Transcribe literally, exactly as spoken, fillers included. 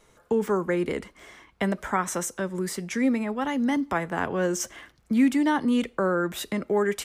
overrated in the process of lucid dreaming. And what I meant by that was you do not need herbs in order to